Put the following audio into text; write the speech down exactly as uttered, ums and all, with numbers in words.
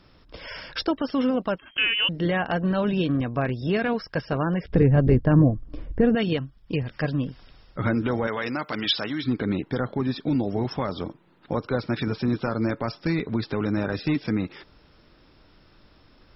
што паслужыла падставай для аднаўлення бар'ераў, скасаваных тры гады таму. Перадае Ігор Карней. Гандлёвая вайна паміж саюзнікамі пераходзіць у новую фазу. У адказ на фітасанітарныя пасты, выстаўленыя расейцамі,